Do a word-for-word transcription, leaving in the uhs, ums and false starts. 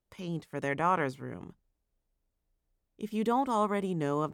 paint for their daughter's room. If you don't already know of